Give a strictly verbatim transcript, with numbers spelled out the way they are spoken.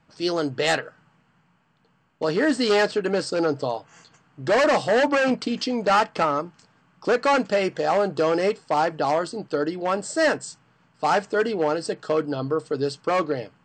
feeling better? Well, here's the answer to Miss Linenthal. Go to whole brain teaching dot com, click on PayPal, and donate five dollars and thirty-one cents. five thirty-one is a code number for this program.